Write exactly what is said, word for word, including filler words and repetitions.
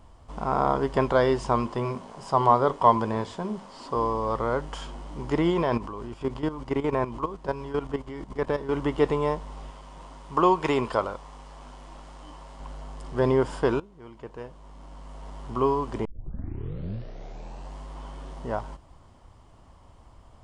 Uh, we can try something, some other combination. So red, green and blue. If you give green and blue, then you will be get a, you will be getting a blue green color. When you fill, you will get a blue green. Yeah.